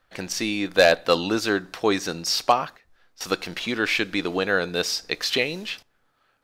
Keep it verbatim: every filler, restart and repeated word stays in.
can see that the lizard poisoned Spock, so the computer should be the winner in this exchange.